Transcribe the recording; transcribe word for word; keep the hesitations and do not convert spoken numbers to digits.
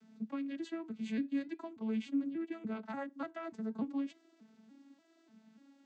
Playing it show, but you should get the compilation when you're young. Got hard, but down to the compilation.